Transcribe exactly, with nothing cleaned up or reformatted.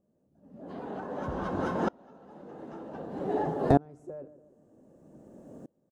And I said,